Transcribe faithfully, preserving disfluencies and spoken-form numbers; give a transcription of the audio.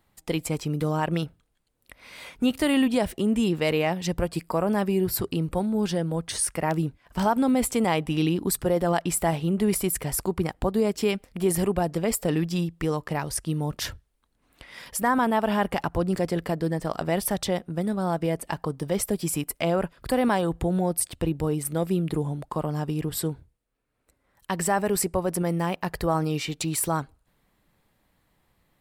s tridsiatimi dolármi. Niektorí ľudia v Indii veria, že proti koronavírusu im pomôže moč z kravy. V hlavnom meste Najdíli usporiadala istá hinduistická skupina podujatie, kde zhruba dvesto ľudí pilo krávsky moč. Známa navrhárka a podnikateľka Donatella Versace venovala viac ako dvestotisíc eur, ktoré majú pomôcť pri boji s novým druhom koronavírusu. A k záveru si povedzme najaktuálnejšie čísla.